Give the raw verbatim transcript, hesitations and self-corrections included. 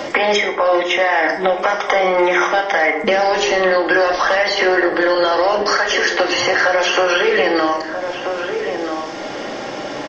Пенсию получаю, но как-то не хватает. Я очень люблю Абхазию, люблю народ. Хочу, чтобы все хорошо жили, но...